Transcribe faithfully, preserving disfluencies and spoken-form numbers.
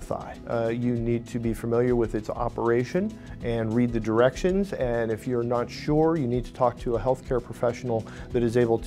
Uh, you need to be familiar with its operation and read the directions, and if you're not sure, you need to talk to a healthcare professional that is able